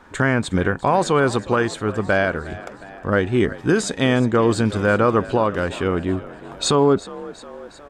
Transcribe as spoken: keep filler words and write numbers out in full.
transmitter also has a place for the battery right here. This end goes into that other plug I showed you, so it